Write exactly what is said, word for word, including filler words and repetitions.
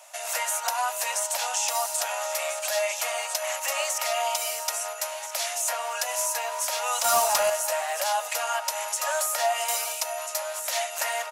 This life is too short to be playing these games, so listen to the words that I've got to say.